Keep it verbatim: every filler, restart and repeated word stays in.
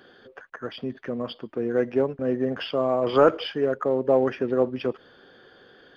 Kraśnickie, nasz tutaj region. Największa rzecz, jaka udało się zrobić od